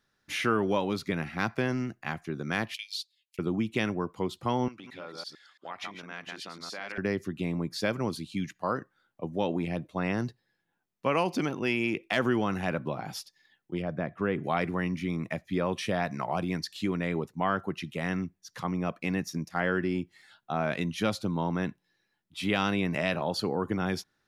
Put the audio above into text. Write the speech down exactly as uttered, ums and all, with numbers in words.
sure what was going to happen after the matches for the weekend were postponed, because watching the matches on Saturday for game week seven was a huge part of what we had planned. But ultimately, everyone had a blast. We had that great wide-ranging F P L chat and audience Q and A with Mark, which again is coming up in its entirety uh, in just a moment. Gianni and Ed also organized